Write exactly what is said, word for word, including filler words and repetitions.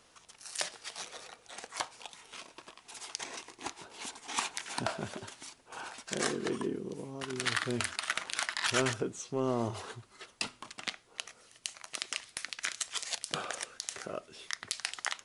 Hey, they gave a little audio thing. Oh, it's small. Gosh.